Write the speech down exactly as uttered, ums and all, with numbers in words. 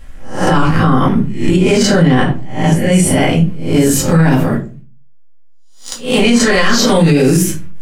dot com. The internet, as they say, is forever. In international news,